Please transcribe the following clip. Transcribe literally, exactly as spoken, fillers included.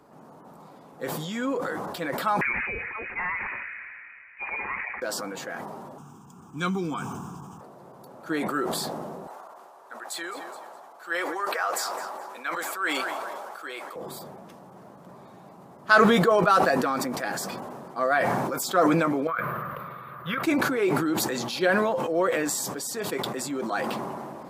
If you are, can accomplish success on the track, number one, create groups. Number two, create workouts. And number three, create goals. How do we go about that daunting task? All right, let's start with number one. You can create groups as general or as specific as you would like.